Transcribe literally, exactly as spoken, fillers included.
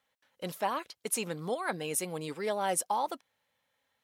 In fact, it's even more amazing when you realize all the